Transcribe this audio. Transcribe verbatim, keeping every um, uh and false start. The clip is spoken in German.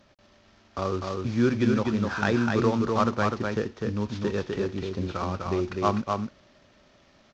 Als Jürgen noch in Heilbronn arbeitete, nutzte er täglich den Radweg am